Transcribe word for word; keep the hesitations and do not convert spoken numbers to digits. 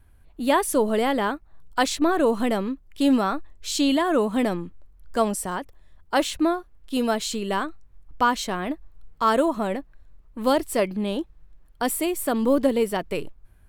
या सोहळ्याला अश्मारोहणम किंवा शीलारोहणम कंसात अश्म किंवा शीला, पाषाण, आरोहण, वर चढणे असे संबोधले जाते.